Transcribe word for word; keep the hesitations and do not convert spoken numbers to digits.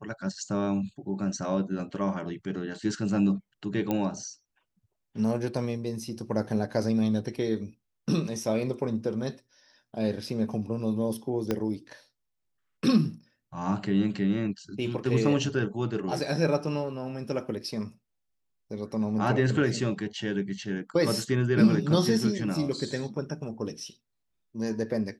por la casa. Estaba un poco cansado de tanto trabajar hoy, pero ya estoy descansando. ¿Tú qué, cómo vas? No, yo también biencito por acá en la casa. Imagínate que estaba viendo por internet a ver si me compro unos nuevos cubos de Rubik. Ah, qué bien, qué bien. Sí, ¿Tú- ¿Te gusta mucho porque tener cubos de hace, Rubik? hace rato no, no aumento la colección. Hace rato no aumento Ah, la tienes colección. colección, qué chévere, qué chévere. ¿Cuántos Pues tienes de la cole- no cuántos sé tienes si, si lo que tengo coleccionados? cuenta como colección. De- depende.